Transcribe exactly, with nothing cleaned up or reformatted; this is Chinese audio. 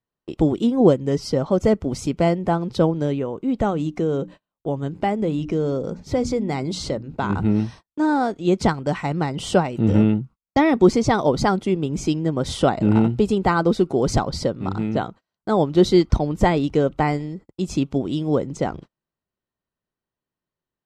补英文的时候，在补习班当中呢，有遇到一个我们班的一个算是男神吧，嗯、那也长得还蛮帅的、嗯、当然不是像偶像剧明星那么帅啦、嗯、毕竟大家都是国小生嘛、嗯、这样，那我们就是同在一个班一起补英文这样。